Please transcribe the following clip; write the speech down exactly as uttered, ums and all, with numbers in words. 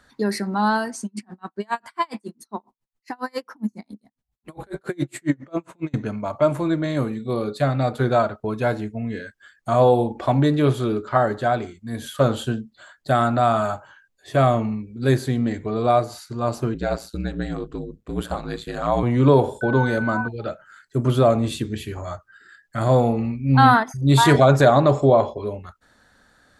有什么行程吗？不要太紧凑，稍微空闲一点。OK，可以去班夫那边吧。班夫那边有一个加拿大最大的国家级公园，然后旁边就是卡尔加里，那算是加拿大像类似于美国的拉斯拉斯维加斯那边有赌赌场这些，然后娱乐活动也蛮多的，就不知道你喜不喜欢。然后，嗯，啊，喜你喜欢。欢怎样的户外活动呢？